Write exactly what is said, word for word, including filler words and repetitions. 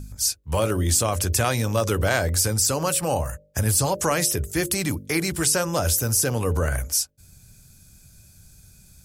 buttery soft Italian leather bags, and so much more. And it's all priced at fifty to eighty percent less than similar brands.